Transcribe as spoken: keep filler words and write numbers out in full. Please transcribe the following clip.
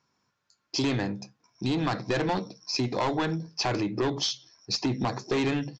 Clement, Dean McDermott, Sid Owen, Charlie Brooks, Steve McFadden